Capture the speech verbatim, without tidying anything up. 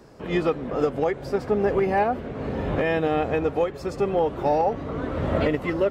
Use a, the VoIP system that we have, and uh, and the VoIP system will call, and if you look